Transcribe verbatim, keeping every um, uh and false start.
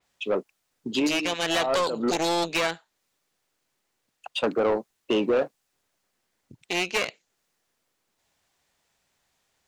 जी, जी का मतलब तो ग्रो हो गया। अच्छा ग्रो, ठीक है ठीक है।